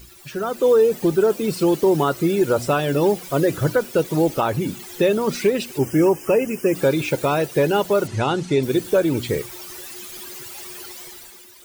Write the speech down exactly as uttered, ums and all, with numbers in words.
નિષ્ણાતો એ કુદરતી સ્ત્રોતોમાંથી રસાયણો અને ઘટક તત્વો કાઢી તેનો શ્રેષ્ઠ ઉપયોગ કઈ રીતે કરી શકાય તેના પર ધ્યાન કેન્દ્રિત કર્યું છે.